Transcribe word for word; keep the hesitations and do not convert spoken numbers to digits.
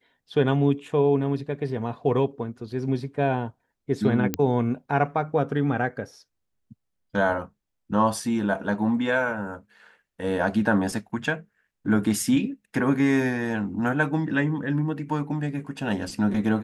suena mucho una música que se llama joropo, entonces música que suena Mm, con arpa, cuatro y maracas. claro. No, sí, la, la cumbia eh, aquí también se escucha. Lo que sí, creo que no es la cumbia, la misma- el mismo tipo de cumbia que escuchan allá, sino que creo